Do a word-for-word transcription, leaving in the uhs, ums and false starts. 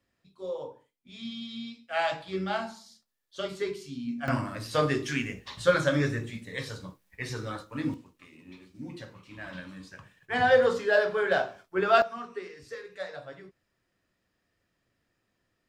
Y a uh, ¿quién más? Soy sexy. Ah, no, no, son de Twitter. Son las amigas de Twitter. Esas no. Esas no las ponemos porque es mucha cochinada en la mesa. Ven a ver, Ciudad de Puebla. Boulevard Norte, cerca de la Fayuca.